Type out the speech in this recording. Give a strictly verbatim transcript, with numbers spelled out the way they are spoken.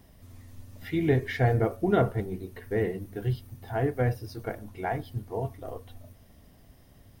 Viele scheinbar unabhängige Quellen berichten teilweise sogar im gleichen Wortlaut.